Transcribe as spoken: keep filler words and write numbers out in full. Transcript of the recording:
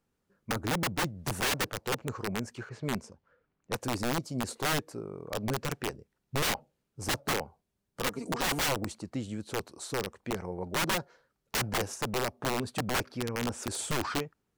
могли бы быть два допотопных румынских эсминца. Это, извините, не стоит одной торпеды. Но зато уже в августе тысяча девятьсот сорок первого года Одесса была полностью блокирована с суши